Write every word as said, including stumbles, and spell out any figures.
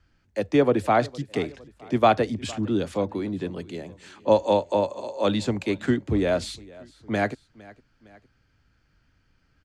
at der, hvor det faktisk gik galt, det var, da I besluttede jer for at gå ind i den regering, og, og, og, og, og ligesom gav køb på jeres mærke.